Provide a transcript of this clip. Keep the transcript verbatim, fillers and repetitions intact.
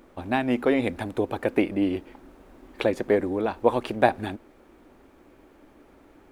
อ๋อหน้านี้ก็ยังเห็นทำตัวปกติดีใครจะไปรู้ล่ะว่าเขาคิดแบบนั้น